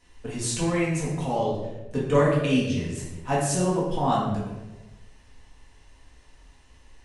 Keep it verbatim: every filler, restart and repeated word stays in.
what historians have called the Dark Ages had settled upon the